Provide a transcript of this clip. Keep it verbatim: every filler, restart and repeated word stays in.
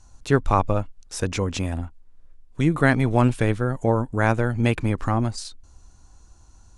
"Dear Papa," said Georgiana, "will you grant me one favor, or rather make me a promise?"